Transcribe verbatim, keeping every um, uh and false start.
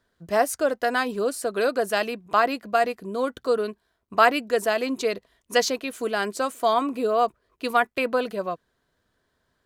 अभ्यास करतना ह्यो सगळ्यो गजाली बारीक बारीक नोट करून बारीक गजालींचेर जशें की फुलांचो फॉर्म घेवप किंवा टेबल घेवप.